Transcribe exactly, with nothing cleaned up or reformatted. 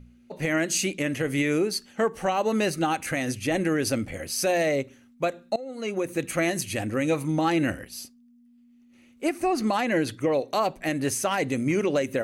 Parents she interviews, her problem is not transgenderism per se, but only with the transgendering of minors. If those minors grow up and decide to mutilate their